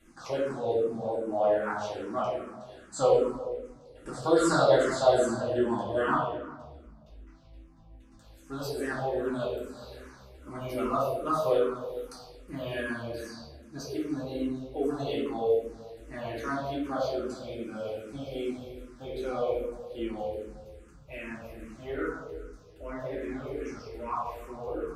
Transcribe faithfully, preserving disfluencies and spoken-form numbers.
clinical multiplier actually right. So the first set of exercises I do on the ground. For this example, we're gonna I'm gonna do a left, left foot and just keep the knee over the ankle and try to keep pressure between the pinky, big toe, heel, and here. All you have to do is just rock forward